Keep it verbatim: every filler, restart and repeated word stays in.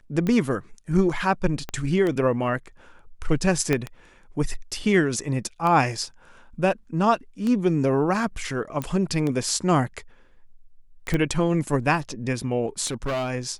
The beaver, who happened to hear the remark, protested, with tears in its eyes, that not even the rapture of hunting the Snark could atone for that dismal surprise.